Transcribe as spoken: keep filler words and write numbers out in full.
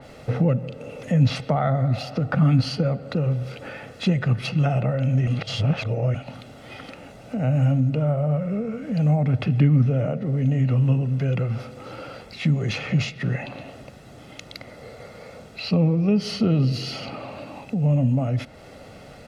What inspires the concept of Jacob's ladder in the story. And uh, in order to do that, we need a little bit of Jewish history. So this is one of my